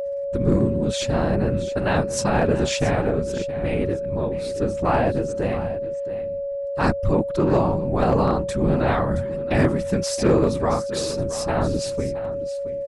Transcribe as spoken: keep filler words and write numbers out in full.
The moon was shining, and outside of the shadows it made it most as light as day. I poked along well on to an hour, and everything still as rocks and sound asleep.